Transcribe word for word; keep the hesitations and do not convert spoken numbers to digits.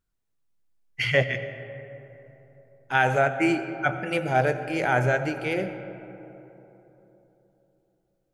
आजादी, अपनी भारत की आजादी के